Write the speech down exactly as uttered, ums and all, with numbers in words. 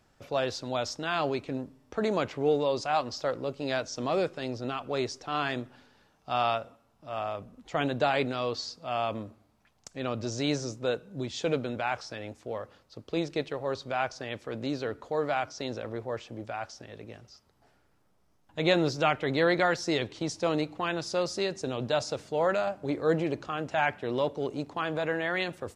Blepharitis and West Nile, we can pretty much rule those out and start looking at some other things and not waste time uh, uh, trying to diagnose um, you know, diseases that we should have been vaccinating for. So please get your horse vaccinated for. These are core vaccines every horse should be vaccinated against. Again, this is Doctor Gary Garcia of Keystone Equine Associates in Odessa, Florida. We urge you to contact your local equine veterinarian for